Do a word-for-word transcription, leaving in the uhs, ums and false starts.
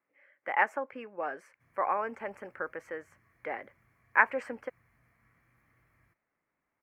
The S L P was, for all intents and purposes, dead. After some t-